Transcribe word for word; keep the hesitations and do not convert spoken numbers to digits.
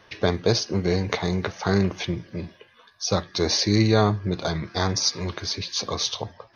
Beim besten Willen keinen Gefallen finden, sagte Silja mit einem ernsten Gesichtsausdruck.